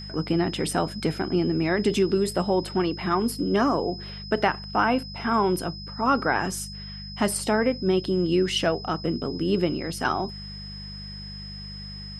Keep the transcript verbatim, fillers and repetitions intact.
looking at yourself differently in the mirror. Did you lose the whole twenty pounds? No, but that five pounds of progress has started making you show up and believe in yourself.